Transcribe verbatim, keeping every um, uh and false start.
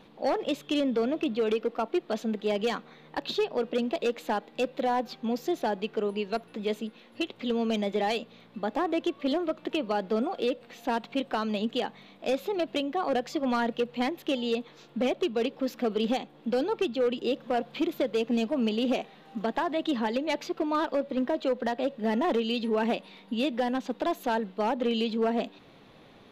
On screen दोनों की जोड़ी को काफी पसंद किया गया। अक्षय और प्रियंका एक साथ ऐतराज, मुझसे शादी करोगी, वक्त जैसी हिट फिल्मों में नजर आए। बता दें कि फिल्म वक्त के बाद दोनों एक साथ फिर काम नहीं किया। ऐसे में प्रियंका और अक्षय कुमार के फैंस के लिए बहुत ही बड़ी खुशखबरी है। दोनों की जोड़ी एक बार फिर से देखने को मिली है। बता दें कि हाल ही में अक्षय कुमार और प्रियंका चोपड़ा का एक गाना रिलीज हुआ है। ये गाना सत्रह साल बाद रिलीज हुआ है।